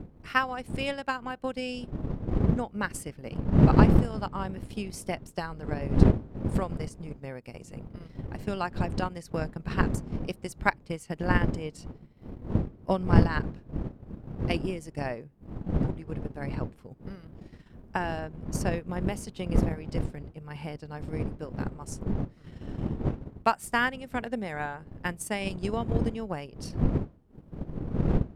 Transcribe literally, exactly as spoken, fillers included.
How I feel about my body, not massively, but I feel that I'm a few steps down the road from this nude mirror gazing. Mm. I feel like I've done this work, and perhaps if this practice had landed on my lap eight years ago, probably would have been very helpful. Mm. Um, so my messaging is very different in my head, and I've really built that muscle. But standing in front of the mirror and saying, you are more than your weight,